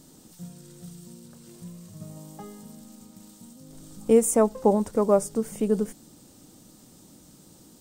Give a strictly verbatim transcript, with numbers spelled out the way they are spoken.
Esse é o ponto que eu gosto do fígado.